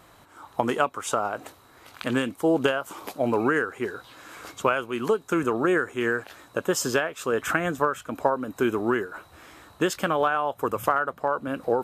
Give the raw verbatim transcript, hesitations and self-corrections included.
on the upper side, and then full depth on the rear here. So as we look through the rear here, that this is actually a transverse compartment through the rear. This can allow for the fire department or